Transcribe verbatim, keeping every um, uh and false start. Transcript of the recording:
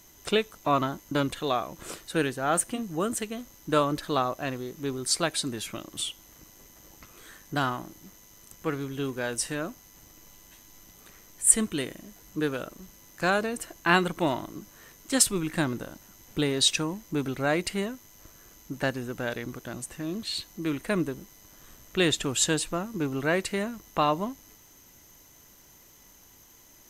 click on a don't allow. So it is asking once again don't allow. Anyway, we will select these ones. Now what we will do, guys, here simply we will cut it and upon just we will come in the Play Store. We will write here, that is a very important thing. We will come the Play Store search bar. We will write here power